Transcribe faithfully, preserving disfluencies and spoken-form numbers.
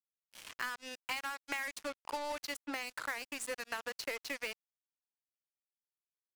Um, and I'm married to a gorgeous man, Craig, who's at another church event.